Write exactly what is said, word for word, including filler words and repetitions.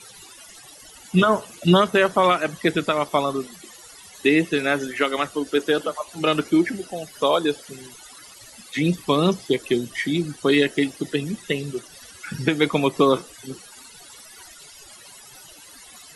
Não, não, você ia falar, é porque você tava falando desse, né? Ele joga mais pelo P C. Eu tava lembrando que o último console, assim, de infância que eu tive foi aquele Super Nintendo. Você vê como eu tô.